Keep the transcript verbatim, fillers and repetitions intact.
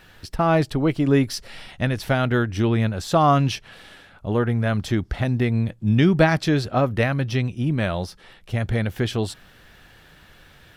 ties to WikiLeaks and its founder, Julian Assange, alerting them to pending new batches of damaging emails. Campaign officials